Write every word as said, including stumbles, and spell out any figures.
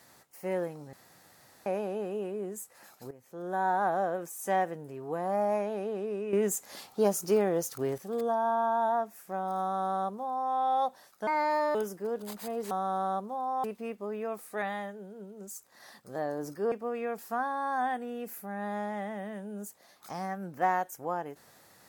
filling the days with love seventy ways. Yes, dearest, with love from all those good and crazy, from all people, your friends, those good people, your funny friends, and that's what it's